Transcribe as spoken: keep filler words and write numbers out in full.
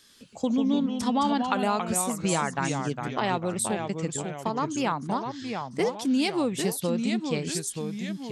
konunun, konunun tamamen, tamamen alakasız, alakasız bir yerden, bir yerden girdi. Bayağı, bayağı böyle sohbet ediyorduk falan bir anda. Dedim ki niye böyle bir şey söyledin ki?